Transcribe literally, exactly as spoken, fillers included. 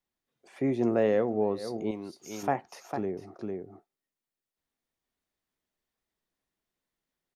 Fusion layer was in fact glue.